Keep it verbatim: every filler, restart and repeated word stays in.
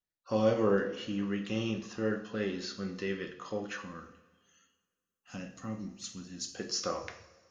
However, he regained third place when David Coulthard had problems with his pit stop.